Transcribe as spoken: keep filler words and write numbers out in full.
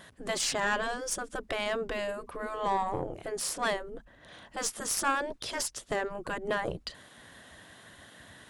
The shadows of the bamboo grew long and slim as the sun kissed them good night.